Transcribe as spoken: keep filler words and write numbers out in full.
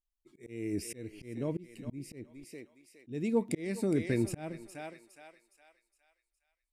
Eh, Sergenovic dice, le digo que eso de pensar